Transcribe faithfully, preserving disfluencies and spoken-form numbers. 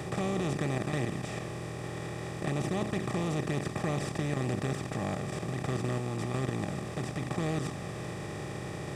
code is going to age. And it's not because it gets crusty on the disk drive, because no one's loading it. It's because